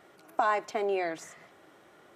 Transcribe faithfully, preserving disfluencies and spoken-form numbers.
Five, ten years.